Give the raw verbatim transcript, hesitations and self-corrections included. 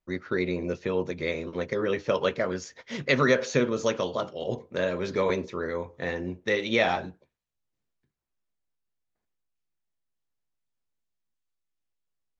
recreating the feel of the game. Like I really felt like I was, every episode was like a level that I was going through, and that, yeah.